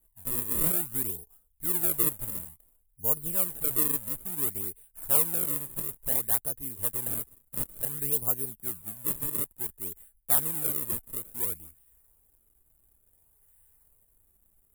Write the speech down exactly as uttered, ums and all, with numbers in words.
বুড়ো পূর্ব বর্ধমান বর্ধমান সদরের বিপু রোডে স্বর্ণ ঋণ সংস্থায় ডাকাতির ঘটনায় সন্দেহভাজনকে জিজ্ঞাসাবাদ করতে তামিলনাড়ু যাচ্ছে সিআইডি।